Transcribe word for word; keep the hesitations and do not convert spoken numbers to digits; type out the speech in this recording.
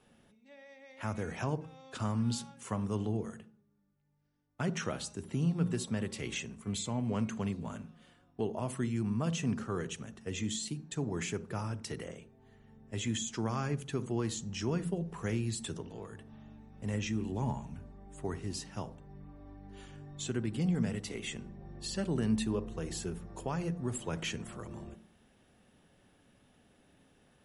how their help comes from the Lord. I trust the theme of this meditation from Psalm one twenty-one will offer you much encouragement as you seek to worship God today, as you strive to voice joyful praise to the Lord, and as you long for His help. So to begin your meditation, settle into a place of quiet reflection for a moment.